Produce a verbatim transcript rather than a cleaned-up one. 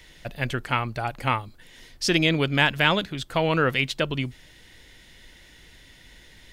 at entercom dot com. Sitting in with Matt Valent, who's co-owner of H W